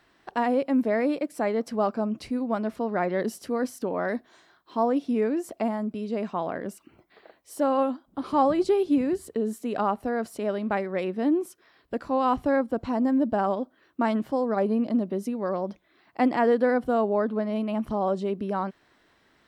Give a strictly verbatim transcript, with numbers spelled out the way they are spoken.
I am very excited to welcome two wonderful writers to our store, Holly Hughes and B J Hollers. So Holly J. Hughes is the author of Sailing by Ravens, the co-author of The Pen and the Bell, Mindful Writing in a Busy World, and editor of the award-winning anthology Beyond.